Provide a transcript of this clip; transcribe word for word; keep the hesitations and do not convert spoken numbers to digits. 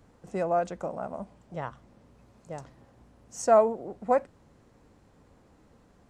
theological level. Yeah, yeah. So what